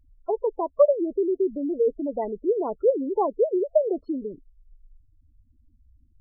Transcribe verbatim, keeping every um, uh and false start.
ఒక తప్పుడు utility bill వేసిన దానికి నాకు ఇందాకే రీఫండ్ వచ్చింది.